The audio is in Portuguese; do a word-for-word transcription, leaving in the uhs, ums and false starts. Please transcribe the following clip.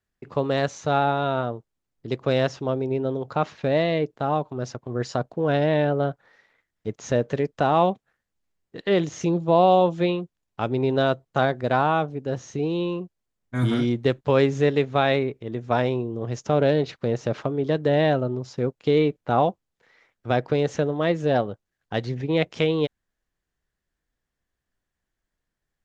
e começa. a- Ele conhece uma menina num café e tal, começa a conversar com ela, etc e tal. Eles se envolvem, a menina tá grávida, assim, Aham. e depois ele vai, ele vai em- num restaurante conhecer a família dela, não sei o que e tal, vai conhecendo mais ela. Adivinha quem